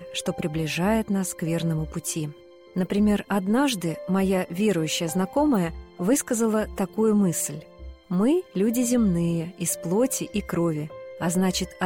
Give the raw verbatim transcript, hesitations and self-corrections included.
что приближает нас к верному пути. Например, однажды моя верующая знакомая высказала такую мысль: «Мы – люди земные, из плоти и крови, а значит,